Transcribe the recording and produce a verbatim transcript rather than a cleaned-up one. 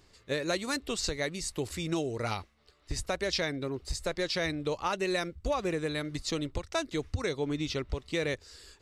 Eh, la Juventus che hai visto finora ti sta piacendo, non ti sta piacendo? Ha delle, può avere delle ambizioni importanti, oppure, come dice il portiere